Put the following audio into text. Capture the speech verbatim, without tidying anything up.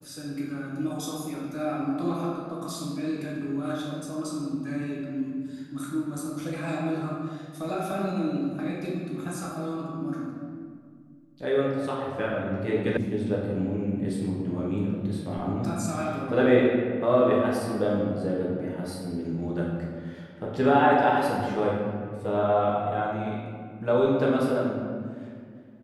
نفسيًا كده، دماغه صافية بتاع، مطلّع حتى الطاقة السلبية اللي كانت جوّاه، سواء سواء مثلًا متضايق، م مخنوق مثلًا، مش لاقي حاجة يعملها، فلأ فعلًا الحاجات دي كنت باحسّها فعلًا وأنا باتمرّن. أيوه أنت صح فعلًا، كده، كده بيفرز لك هرمون اسمه الدوبامين لو تسمع عنه، بتاع السعادة آه. فده بي آه بيحسّن بقى من مزاجك، بيحسّن من مودك، فبتبقى قاعد أحسن شوية. فيعني لو أنت مثلًا